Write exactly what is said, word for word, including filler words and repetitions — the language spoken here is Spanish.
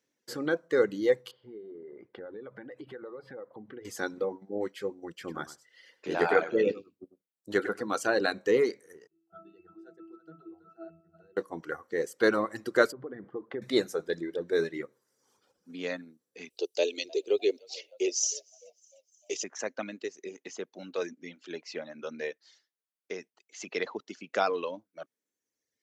Es una teoría que, que vale la pena y que luego se va complejizando mucho, mucho Mucho más. más. Eh, yo creo Claro. que, yo creo que más adelante, eh, cuando lleguemos a ese punto, nos vamos a dar cuenta de lo complejo que es. Pero en tu caso, por ejemplo, ¿qué piensas del libre albedrío? Bien, eh, totalmente. Creo que es, es exactamente es- es- ese punto de, de inflexión en donde eh, si querés justificarlo, me